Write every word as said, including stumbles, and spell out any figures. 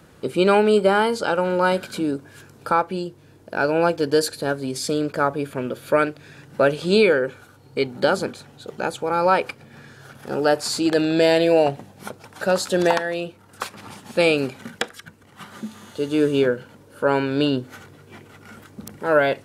If you know me, guys, I don't like to copy, I don't like the disc to have the same copy from the front, but here it doesn't, so that's what I like. And let's see the manual, customary thing to do here from me. Alright.